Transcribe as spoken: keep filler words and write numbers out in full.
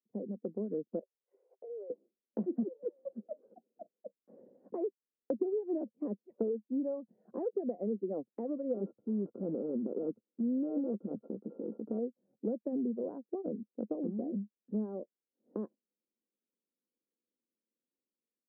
tighten up the borders. But anyway, I, until we have enough cat shows, you know, I don't care about anything else. Everybody else, please come in, but like no more cat circuses, okay? Let them be the last ones. That's all we say. Well,